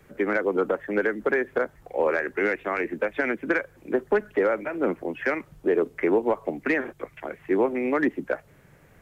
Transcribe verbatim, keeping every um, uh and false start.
primera contratación de la empresa, o la, el primer llamado a licitación, etcétera, después te van dando en función de lo que vos vas cumpliendo. Si vos no licitas